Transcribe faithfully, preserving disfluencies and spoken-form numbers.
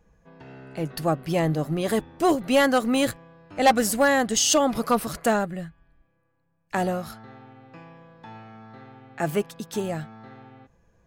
Elle doit bien dormir et pour bien dormir, elle a besoin de chambres confortables. Alors, avec Ikea,